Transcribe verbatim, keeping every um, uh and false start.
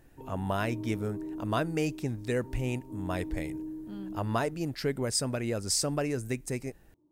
Am I giving, am I making their pain my pain? Mm. Am I being triggered by somebody else? Is somebody else dictating?